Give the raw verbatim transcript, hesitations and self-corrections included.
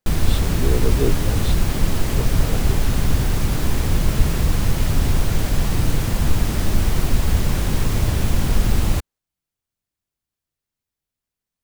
Şimdi öyle değil yani. Çok merak ettim.